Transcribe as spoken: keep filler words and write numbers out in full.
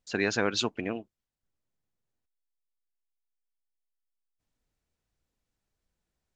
gustaría saber su opinión.